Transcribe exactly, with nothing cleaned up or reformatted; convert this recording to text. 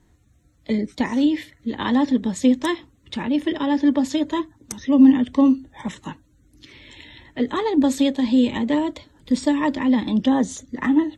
تعريف الآلات البسيطة وتعريف الآلات البسيطة مطلوب من عندكم حفظه. الآلة البسيطة هي أداة تساعد على إنجاز العمل